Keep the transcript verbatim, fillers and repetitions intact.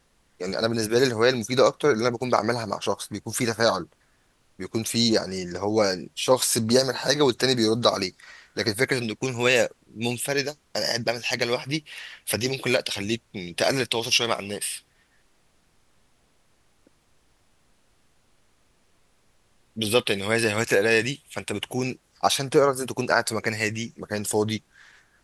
يعني انا بالنسبه لي الهوايه المفيده اكتر اللي انا بكون بعملها مع شخص بيكون في تفاعل، بيكون في يعني اللي هو شخص بيعمل حاجه والتاني بيرد عليه. لكن فكره ان تكون هوايه منفرده، انا قاعد بعمل حاجه لوحدي، فدي ممكن لا تخليك تقلل التواصل شويه مع الناس. بالظبط، يعني هوايه زي هوايه القرايه دي، فانت بتكون عشان تقرا لازم تكون قاعد في مكان هادي، مكان فاضي.